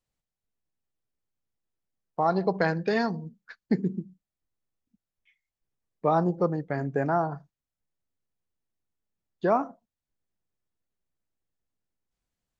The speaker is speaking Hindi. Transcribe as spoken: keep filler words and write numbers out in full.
पानी को पहनते हैं हम? पानी को नहीं पहनते ना। क्या?